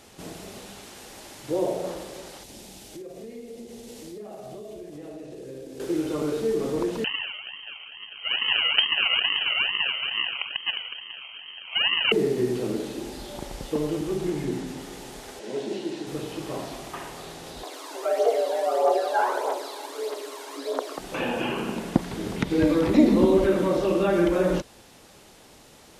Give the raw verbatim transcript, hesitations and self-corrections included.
Bon. Puis après, il y a d'autres, il y a des, que nous adresser, nous adresser. Les adresser sont un peu plus vieux. Voici ce qui se passe. C'est un peu plus, on va faire un soldat,